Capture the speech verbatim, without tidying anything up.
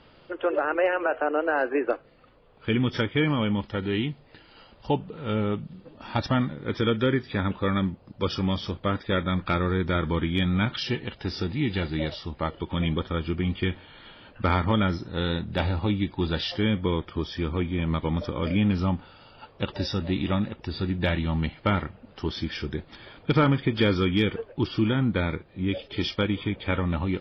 همچنین و همه هموطنان عزیزم. خیلی متشکرم آقای مبتدئی. خب حتما اطلاع دارید که همکارانم با شما صحبت کردن، قراره درباره نقش اقتصادی جزایر صحبت بکنیم با توجه به اینکه به هر حال از دهه‌های گذشته با توصیه‌های مقامات عالی نظام اقتصاد ایران اقتصادی دریامحور توصیف شده. بفرمایید که جزایر اصولاً در یک کشوری که کرانه‌های